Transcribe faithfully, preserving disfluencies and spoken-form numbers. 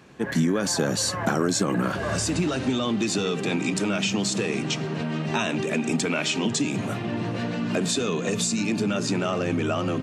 U S S Arizona. A city like Milan deserved an international stage and an international team. And so F C Internazionale Milano